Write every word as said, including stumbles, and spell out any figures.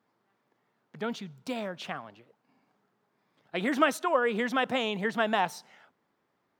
But don't you dare challenge it. Like, here's my story, here's my pain, here's my mess,